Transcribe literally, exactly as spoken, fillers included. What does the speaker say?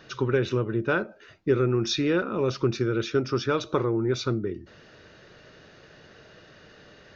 descobreix la veritat i renuncia a les consideracions socials per reunir-se amb ell.